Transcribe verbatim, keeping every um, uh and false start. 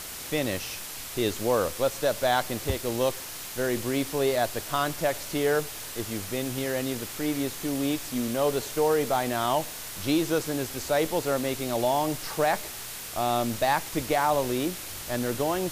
finish his work. Let's step back and take a look very briefly at the context here. If you've been here any of the previous two weeks, you know the story by now. Jesus and his disciples are making a long trek um, back to Galilee, and they're going